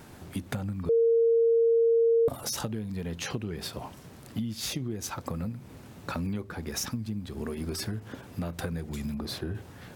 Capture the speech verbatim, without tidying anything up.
있다는 것. 사도행전의 초도에서 이 치유의 사건은 강력하게 상징적으로 이것을 나타내고 있는 것을